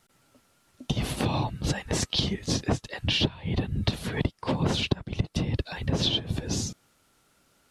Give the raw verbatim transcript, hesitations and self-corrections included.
Die Form seines Kiels ist entscheidend für die Kursstabilität eines Schiffes.